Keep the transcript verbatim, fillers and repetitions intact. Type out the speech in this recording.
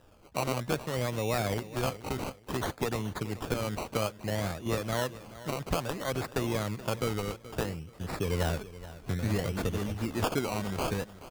I'm definitely on the way. Just, just getting to return start now. Yeah, no, I'm coming. I'll just be um, I'll do the thing instead of that. You know, yeah, you, you just put it on in a set.